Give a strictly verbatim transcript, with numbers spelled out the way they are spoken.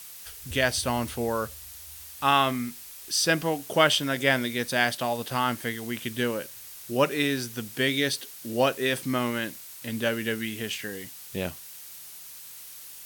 Gaston for. Um, simple question again that gets asked all the time. Figure we could do it. What is the biggest what if moment in W W E history? Yeah.